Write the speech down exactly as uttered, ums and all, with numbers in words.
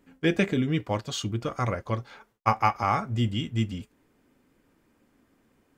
vedete che lui mi porta subito al record A A A D D D D.